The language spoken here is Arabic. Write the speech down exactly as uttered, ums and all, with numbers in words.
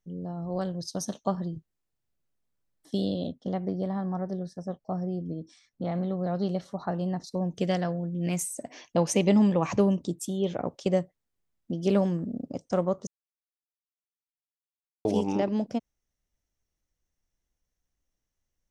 اللي هو الوسواس القهري. في كلاب بيجيلها المرض الوسواس القهري، بي- بيعملوا بيقعدوا يلفوا حوالين نفسهم كده لو الناس، لو سايبينهم لوحدهم كتير او كده بيجيلهم اضطرابات. هو في كلاب م- ممكن.